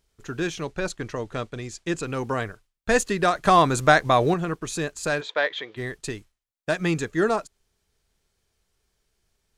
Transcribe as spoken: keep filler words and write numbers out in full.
traditional pest control companies, it's a no-brainer. Pesty dot com is backed by one hundred percent satisfaction guarantee. That means if you're not